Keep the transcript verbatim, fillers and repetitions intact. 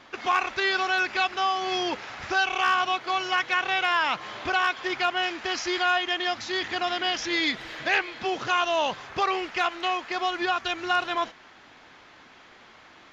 Partido en el Camp Nou, cerrado con la carrera, prácticamente sin aire ni oxígeno de Messi, empujado por un Camp Nou que volvió a temblar de emoción.